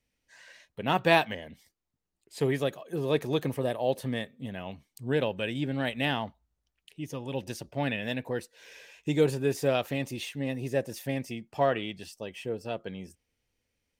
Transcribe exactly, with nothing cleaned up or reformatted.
but not Batman. So he's like, like looking for that ultimate, you know, riddle. But even right now, he's a little disappointed. And then, of course, he goes to this uh, fancy schman. He's at this fancy party, just like shows up, and he's